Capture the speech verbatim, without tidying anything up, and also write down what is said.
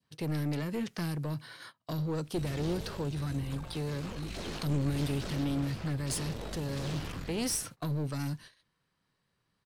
történelmi levéltárba, ahol kiderült, hogy van egy tanulmánygyűjteménynek nevezett rész, ahová